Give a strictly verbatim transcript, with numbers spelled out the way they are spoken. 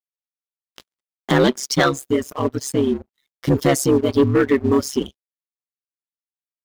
Alex tells this all the same, confessing that he murdered Mosi.